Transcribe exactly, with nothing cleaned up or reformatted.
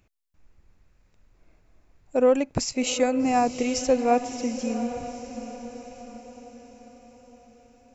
ролик посвященный а триста двадцать один